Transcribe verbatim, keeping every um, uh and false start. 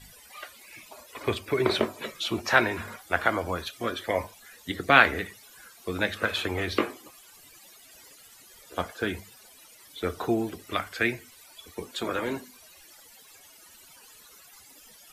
plus putting some, some tannin, like I can't remember what it's, what it's for. You could buy it, but the next best thing is black tea. So cooled black tea. So put two of them in.